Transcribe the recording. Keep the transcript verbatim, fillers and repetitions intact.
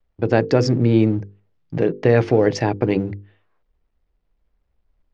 but that doesn't mean that therefore it's happening